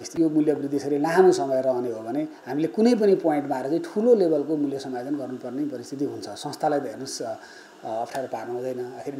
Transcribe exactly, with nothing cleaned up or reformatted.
यो मूल्य वृद्धि यसरी लामो समय रहने हो भने हामीले कुनै पनि पोइन्टमा आएर चाहिँ ठुलो लेभलको मूल्य समायोजन गर्नुपर्ने परिस्थिति हुन्छ। संस्थालाई त हेर्नुस् अप्ठ्यारो पार्नु हुँदैन। आखिर